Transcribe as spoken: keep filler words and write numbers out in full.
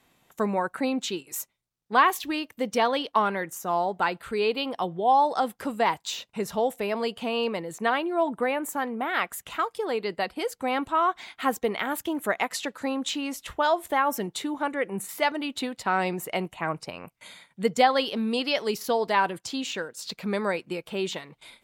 for more cream cheese. Last week, the deli honored Saul by creating a wall of kvetch. His whole family came, and his nine-year-old grandson Max calculated that his grandpa has been asking for extra cream cheese twelve thousand two hundred seventy-two times and counting. The deli immediately sold out of t-shirts to commemorate the occasion.